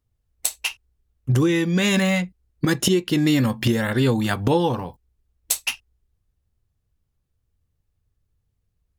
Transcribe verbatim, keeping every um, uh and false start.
Dwe mene ma tye ki nino pyera aryo wi aboro?